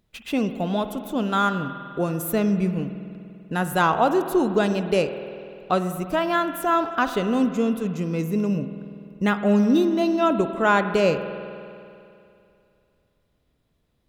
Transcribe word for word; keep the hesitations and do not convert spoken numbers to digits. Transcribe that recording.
twitwi nkɔmmɔ toto n'ano wɔ nsɛm bi ho. Na za ɔde to guanye dɛ ɔde sika yantam ahyɛ no dwonto dwumadi no mu na onyi n'enyo do kora dɛ